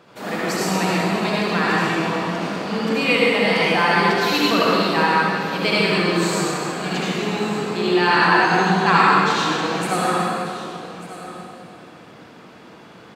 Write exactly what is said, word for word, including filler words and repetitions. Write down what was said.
per questo momento come immagino, nutrire il pianeta, il cibo è vita ed è il lusso, non c'è più il, la volontà del cibo, che è stato